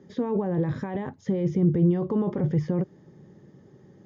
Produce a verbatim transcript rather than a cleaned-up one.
a Guadalajara se desempeñó como profesor